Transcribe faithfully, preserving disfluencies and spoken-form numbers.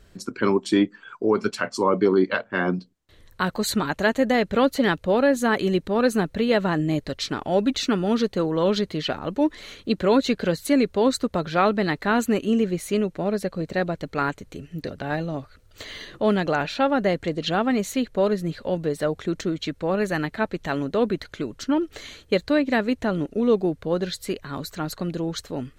the penalty or the tax liability at hand. Ako smatrate da je procjena poreza ili porezna prijava netočna, obično možete uložiti žalbu i proći kroz cijeli postupak žalbe na kazne ili visinu poreza koji trebate platiti, dodaje Loh. On naglašava da je pridržavanje svih poreznih obveza, uključujući poreza na kapitalnu dobit, ključno, jer to igra vitalnu ulogu u podršci australskom društvu.